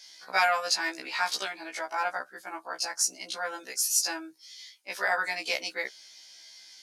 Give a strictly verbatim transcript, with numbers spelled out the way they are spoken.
about it all the time, that we have to learn how to drop out of our prefrontal cortex and into our limbic system if we're ever going to get any great